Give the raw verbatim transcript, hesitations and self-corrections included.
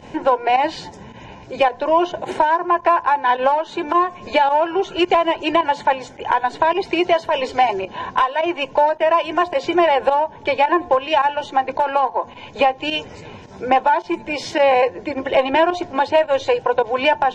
δομές, γιατρούς, φάρμακα αναλώσιμα για όλους, είτε είναι ανασφάλιστοι είτε ασφαλισμένοι. Αλλά ειδικότερα είμαστε σήμερα εδώ και για έναν πολύ άλλο σημαντικό λόγο. Γιατί με βάση της, την ενημέρωση που μας έδωσε η πρωτοβουλία